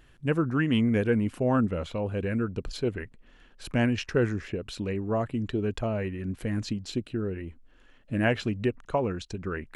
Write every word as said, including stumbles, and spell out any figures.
Never dreaming that any foreign vessel had entered the Pacific, Spanish treasure ships lay rocking to the tide in fancied security, and actually dipped colors to Drake.